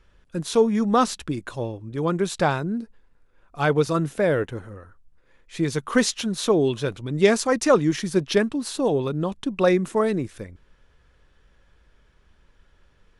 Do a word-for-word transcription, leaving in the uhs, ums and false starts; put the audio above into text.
And so you must be calm, do you understand? I was unfair to her. She is a Christian soul, gentlemen. Yes, I tell you, she's a gentle soul and not to blame for anything.